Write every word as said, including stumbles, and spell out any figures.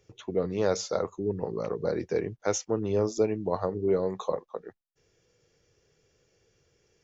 طولانی از سرکوب و نوبرابری داریم، پس ما نیاز داریم با هم روی آن کار کنیم.